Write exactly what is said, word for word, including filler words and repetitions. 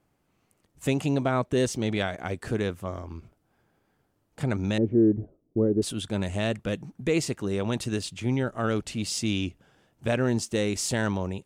thinking about this. Maybe I, I could have um, kind of measured where this was going to head. But basically, I went to this Junior R O T C Veterans Day ceremony